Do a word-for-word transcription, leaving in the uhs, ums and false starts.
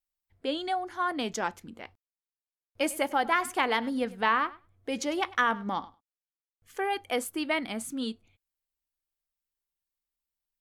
بین اونها نجات میده. استفاده از کلمه و به جای اما. فرد استیون اسمیت